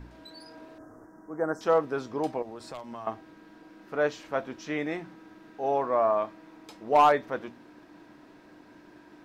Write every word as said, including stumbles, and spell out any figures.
We're going to serve this grouper with some uh, fresh fettuccine or uh, white fettuccine.